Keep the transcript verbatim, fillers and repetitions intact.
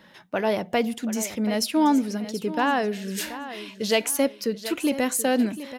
Bon alors il y a pas du tout de discrimination, hein, ne vous inquiétez pas, heu, je je j'accepte toutes les personnes,